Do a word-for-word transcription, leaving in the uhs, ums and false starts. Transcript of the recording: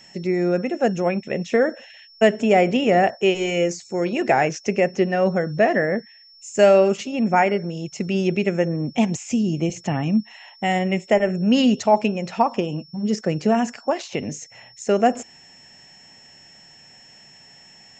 to do a bit of a joint venture, but the idea is for you guys to get to know her better. So she invited me to be a bit of an M C this time. And instead of me talking and talking, I'm just going to ask questions. So that's